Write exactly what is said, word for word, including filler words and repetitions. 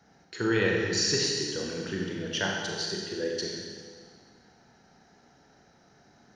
Korea insisted on including a chapter stipulating